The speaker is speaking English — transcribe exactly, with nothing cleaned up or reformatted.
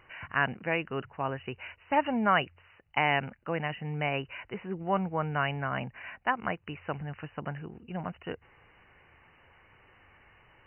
and very good quality. Seven nights um, going out in May. This is one one nine nine. That might be something for someone who, you know, wants to